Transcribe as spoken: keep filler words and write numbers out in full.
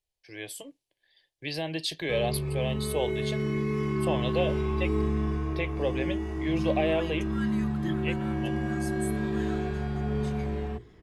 başvuruyorsun. Vizen de çıkıyor Erasmus öğrencisi olduğu için. Sonra da tek tek problemin yurdu ayarlayıp